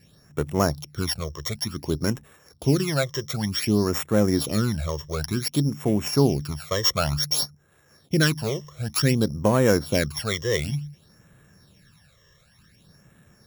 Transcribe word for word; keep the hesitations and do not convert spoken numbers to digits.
but lacked personal protective equipment, Claudia acted to ensure Australia's own health workers didn't fall short of face masks. In April, her team at BioFab three D